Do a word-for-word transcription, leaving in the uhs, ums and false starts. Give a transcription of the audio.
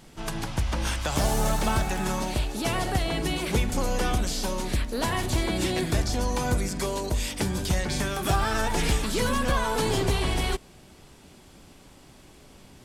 The whole world about to know. Yeah, baby. We put on the show. Life changing. And let your worries go and catch a vibe. You know we need it.